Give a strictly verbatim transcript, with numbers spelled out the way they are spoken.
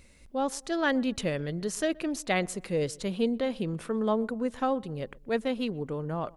While still undetermined, a circumstance occurs to hinder him from longer withholding it, whether he would or not.